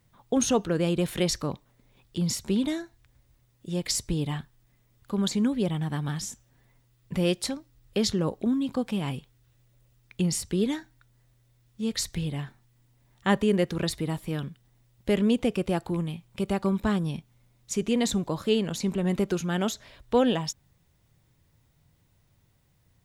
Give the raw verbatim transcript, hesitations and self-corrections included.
Un soplo de aire fresco. Inspira y expira, como si no hubiera nada más. De hecho, es lo único que hay. Inspira y expira. Atiende tu respiración. Permite que te acune, que te acompañe. Si tienes un cojín o simplemente tus manos, ponlas